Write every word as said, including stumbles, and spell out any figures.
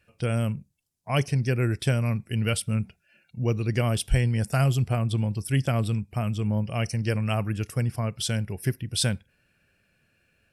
um, I can get a return on investment. Whether the guy's paying me a thousand pounds a month or three thousand pounds a month, I can get an average of twenty-five percent or fifty percent.